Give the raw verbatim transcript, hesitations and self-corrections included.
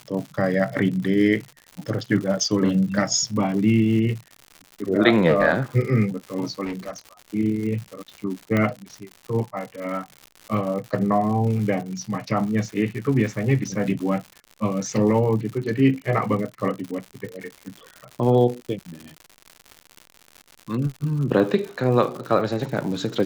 untuk kayak Rinde, terus juga suling khas Bali. Suling ya? Uh, betul, suling khas Bali. Terus juga di situ ada uh, kenong dan semacamnya sih. Itu biasanya bisa dibuat uh, slow gitu, jadi enak banget kalau dibuat didengerin gitu. Oke. Okay. Hmm, berarti kalau kalau misalnya kayak musik